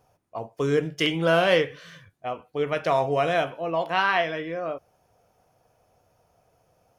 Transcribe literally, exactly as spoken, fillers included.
เอาปืนจริงเลยแบบปืนมาจ่อหัวเลยแบบโอ้ร้องไห้อะไรเงี้ยแบบ